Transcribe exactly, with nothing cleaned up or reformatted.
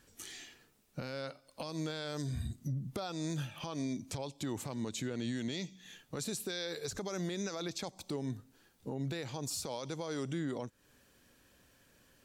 Eh, han, eh, Ben, han talte jo tjuende juni, og jeg, synes det, jeg skal bare minne veldig kjapt om, om det han sa. Det var jo du...